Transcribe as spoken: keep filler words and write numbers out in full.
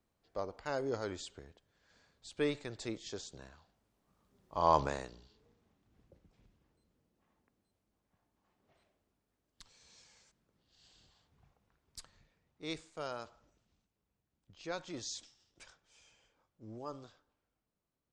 by the power of your Holy Spirit, speak and teach us now. Amen. If uh, Judges one